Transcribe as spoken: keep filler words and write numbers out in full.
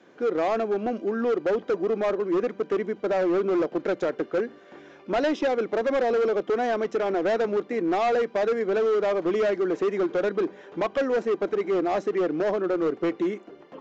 ராணுவமும் உள்ளூர் பௌத்த குருமார்களும் எதிர்ப்பு தெரிவிப்பதாக எழுந்துள்ள குற்றச்சாட்டுகள், மலேசியாவில் பிரதமர் அலுவலக துணை அமைச்சரான வேதமூர்த்தி நாளை பதவி விலகுவதாக வெளியாகியுள்ள செய்திகள் தொடர்பில் மக்கள் ஓசை பத்திரிகையின் ஆசிரியர் மோகனுடன் ஒரு பேட்டி.